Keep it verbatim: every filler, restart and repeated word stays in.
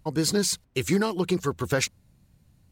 business? If you're not looking for professional...